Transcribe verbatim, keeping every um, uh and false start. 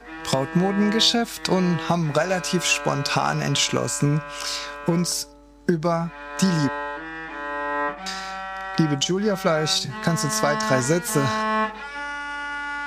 Brautmodengeschäft und haben relativ spontan entschlossen, uns über die Liebe. Liebe Julia, vielleicht kannst du zwei, drei Sätze